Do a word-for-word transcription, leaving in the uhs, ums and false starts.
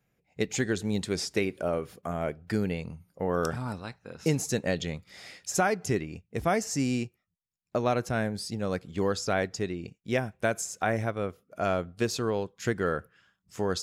it triggers me into a state of uh, gooning or oh, I like this. instant edging. Side titty. If I see a lot of times, you know, like your side titty, yeah, that's I have a, a visceral trigger for